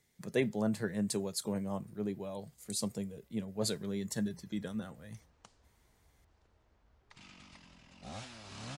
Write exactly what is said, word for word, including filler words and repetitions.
but they blend her into what's going on really well for something that, you know, wasn't really intended to be done that way.